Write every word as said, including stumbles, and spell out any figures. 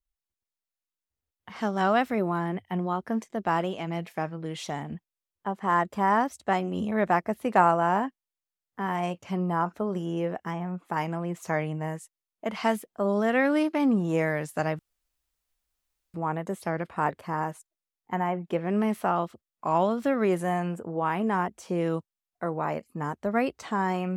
Hello, everyone, and welcome to the Body Image Revolution, a podcast by me, Rebecca Sigala. I cannot believe I am finally starting this. It has literally been years that I've wanted to start a podcast, and I've given myself all of the reasons why not to, or why it's not the right time.